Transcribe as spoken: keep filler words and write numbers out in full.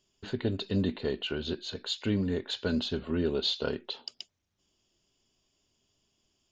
A significant indicator is its extremely expensive real estate.